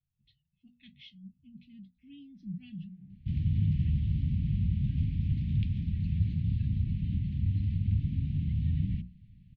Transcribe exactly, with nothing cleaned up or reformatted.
for action include green to gradual.